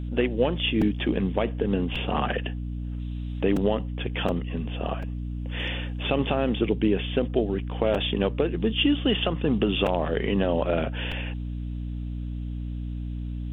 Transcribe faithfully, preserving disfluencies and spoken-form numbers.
they want you to invite them inside. They want to come inside. Sometimes it'll be a simple request, you know, but it's usually something bizarre, you know, uh,